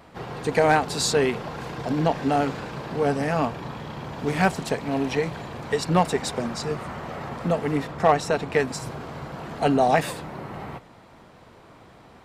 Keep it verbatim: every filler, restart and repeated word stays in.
to go out to sea and not know where they are. We have the technology, it's not expensive, not when you price that against a life.